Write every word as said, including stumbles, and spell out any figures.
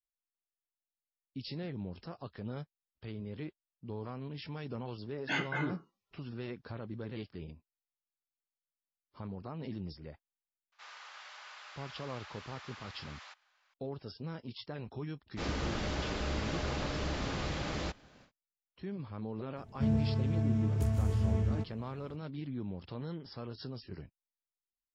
İçine yumurta akını, peyniri, doğranmış maydanoz ve soğanı, tuz ve karabiberi ekleyin. Hamurdan elinizle parçalar kopartıp açın. Ortasına içten koyup küçük şeklinde kapatın. Tüm hamurlara aynı işlemi uyguladıktan sonra kenarlarına bir yumurtanın sarısını sürün.